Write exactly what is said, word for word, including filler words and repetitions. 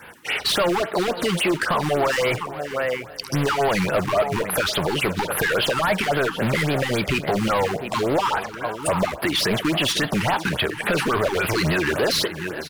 So what what did you come away knowing about book festivals or book fairs? And I gather many, many people know a lot about these things. We just didn't happen to because we're relatively new to this.